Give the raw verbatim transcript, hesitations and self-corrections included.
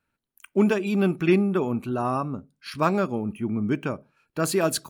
Unter ihnen Blinde und Lahme, Schwangere und junge Mütter, dass sie als